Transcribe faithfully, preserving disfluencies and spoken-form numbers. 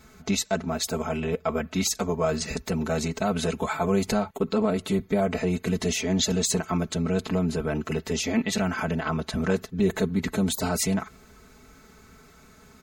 አዲስ አድማስ ተባለ አባዲስ አበባ ዝህተም ጋዜጣ በዘርጎ ሐበሬታ ቁጠባ ኢትዮጵያ ድሕሪ ሁለት ሺህ ወሰላሳ ዓመተ ምህረት ሎም ዘበን ሁለት ሺህ ወዓስራ አንድ ዓመተ ምህረት በከቢድ ከም ዝተሃሰና